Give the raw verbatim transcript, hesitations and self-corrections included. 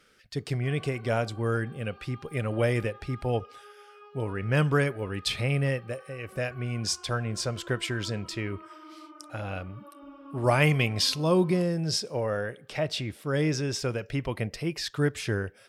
to communicate God's word in a people in a way that people will remember it, will retain it. That, if that means turning some scriptures into um, rhyming slogans or catchy phrases so that people can take scripture